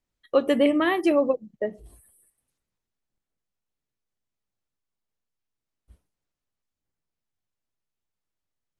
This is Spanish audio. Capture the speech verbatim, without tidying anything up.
¿Ustedes más o bolitas?